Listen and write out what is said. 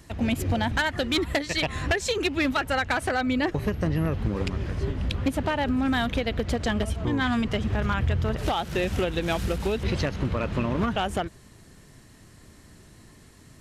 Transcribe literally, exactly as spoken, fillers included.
Cum îi spune, arată bine și îl și închipui în fața la casă la mine. Oferta în general cum o remarcați? Mi se pare mult mai ok decât ceea ce am găsit în anumite hipermarketuri. Toate florile mi-au plăcut. Și ce ați cumpărat până la urmă? Raza.